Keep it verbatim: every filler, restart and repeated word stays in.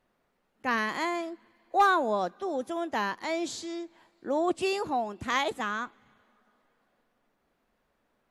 感恩忘我肚中的恩师卢军宏台长。